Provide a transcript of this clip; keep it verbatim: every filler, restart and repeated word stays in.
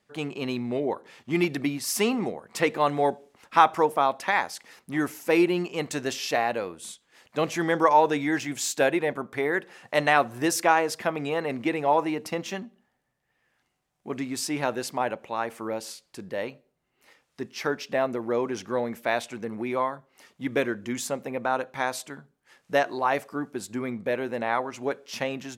working anymore. You need to be seen more, take on more high-profile tasks. You're fading into the shadows. Don't you remember all the years you've studied and prepared, and now this guy is coming in and getting all the attention? Well, do you see how this might apply for us today? The church down the road is growing faster than we are. You better do something about it, Pastor. That life group is doing better than ours. What changes